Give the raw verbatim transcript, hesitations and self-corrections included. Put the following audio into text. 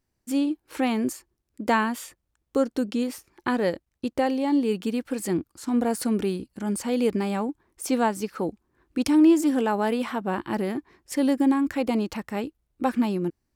इंराजि, फ्रेन्च, डाच, पुर्तुगिस आरो इटालियान लिरगिरिफोरजों समब्रा समब्रि रनसाय लिरनायाव शिवाजीखौ बिथांनि जोहोलावारि हाबा आरो सोलोगोनां खायदानि थाखाय बाख्नायोमोन।